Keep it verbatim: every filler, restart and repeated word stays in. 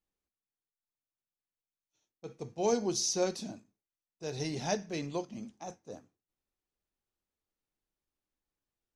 But the boy was certain that he had been looking at them.